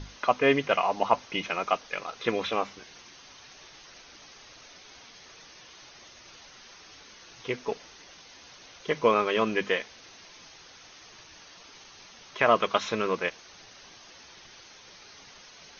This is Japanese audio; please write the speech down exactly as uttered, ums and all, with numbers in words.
家庭見たらあんまハッピーじゃなかったような気もしますね。結構、結構なんか読んでて、キャラとか死ぬので、